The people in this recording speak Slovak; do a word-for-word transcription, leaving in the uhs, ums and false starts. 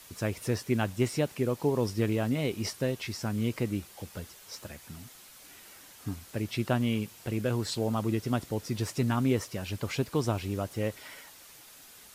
Keď sa ich cesty na desiatky rokov rozdelia, nie je isté, či sa niekedy opäť stretnú. Hm. Pri čítaní príbehu slona budete mať pocit, že ste na mieste a že to všetko zažívate.